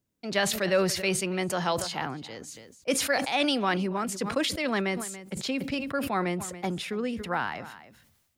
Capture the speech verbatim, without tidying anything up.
just for those facing mental health challenges. It's for anyone who wants to push their limits, achieve peak performance, and truly thrive.